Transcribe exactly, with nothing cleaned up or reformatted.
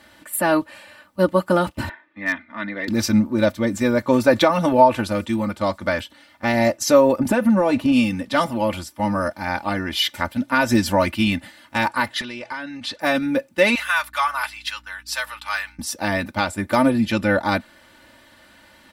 So we'll buckle up. Yeah, anyway, listen, we'll have to wait and see how that goes. Uh, Jonathan Walters, I do want to talk about. Uh, so, himself and Roy Keane, Jonathan Walters, former uh, Irish captain, as is Roy Keane, uh, actually, and um, they have gone at each other several times uh, in the past. They've gone at each other at